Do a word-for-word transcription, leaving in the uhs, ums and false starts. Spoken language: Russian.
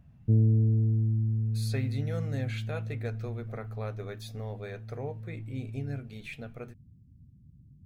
Соединенные Штаты готовы прокладывать новые тропы и энергично продвигаться.